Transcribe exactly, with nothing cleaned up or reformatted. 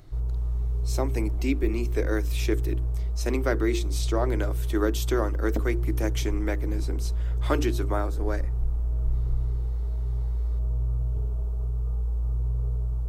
Something deep beneath the Earth shifted, sending vibrations strong enough to register on earthquake detection mechanisms hundreds of miles away.